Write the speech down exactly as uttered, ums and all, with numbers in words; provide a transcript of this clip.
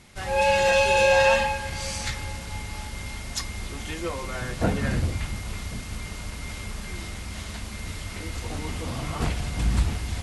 就是我们这边